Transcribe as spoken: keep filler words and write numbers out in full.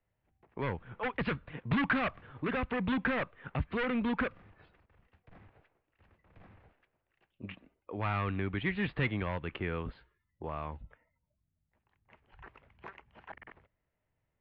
Whoa. Oh, it's a blue cup. Look out for a blue cup. A floating blue cup. Wow, Noobus, you're just taking all the kills. Wow.